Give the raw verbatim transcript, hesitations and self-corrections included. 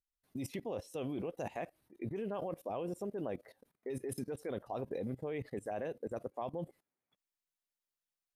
these people are so rude. What the heck? Do they not want flowers or something? Like, is, is it just going to clog up the inventory? Is that it? Is that the problem?